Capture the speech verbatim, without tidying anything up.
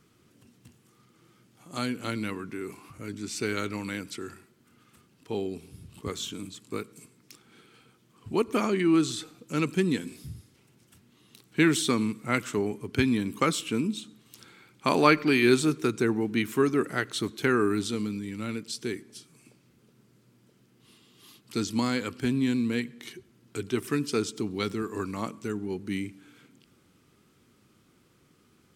I, I never do. I just say I don't answer poll questions. But what value is an opinion? Here's some actual opinion questions. How likely is it that there will be further acts of terrorism in the United States? Does my opinion make a difference as to whether or not there will be